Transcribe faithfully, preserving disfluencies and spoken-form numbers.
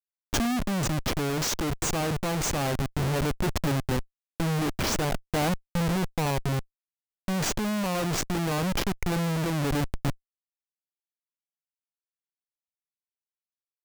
Two easy chairs stood side by side at the head of the table, in which sat Jack and her father, feasting modestly on chicken and a little